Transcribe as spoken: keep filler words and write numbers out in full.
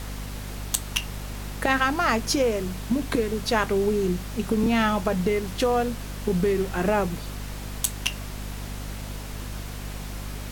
Kaka me acel mukelo cato wil i kunyango pa del col obedo arabu.